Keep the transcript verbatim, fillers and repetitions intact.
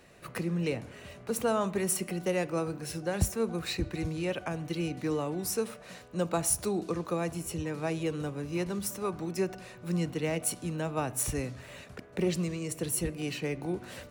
в Кремле. По словам пресс-секретаря главы государства, бывший премьер Андрей Белоусов на посту руководителя военного ведомства будет внедрять инновации. Прежний министр Сергей Шойгу